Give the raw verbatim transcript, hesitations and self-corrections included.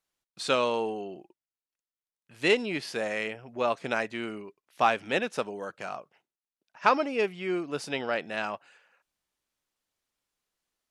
So then you say, well, can I do five minutes of a workout? How many of you listening right now